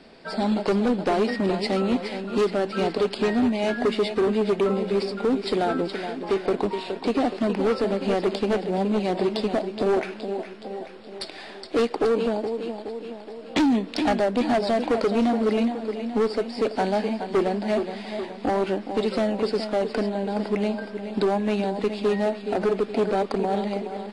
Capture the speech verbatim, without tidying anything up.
मुकम्मल बाईस होनी चाहिए, ये बात याद रखिएगा। मैं कोशिश करूंगी वीडियो में भी इसको चला दूं पेपर को, ठीक है। अपना बहुत ज्यादा ख्याल रखिएगा, दुआ में याद रखिएगा। और एक और बात, आदाबी हाज़रात को कभी ना भूलें, वो सबसे आला है, बुलंद है। और मेरे चैनल को सब्सक्राइब करना ना भूलें, दुआ में याद रखिएगा। अगरबत्ती बाकमाल है।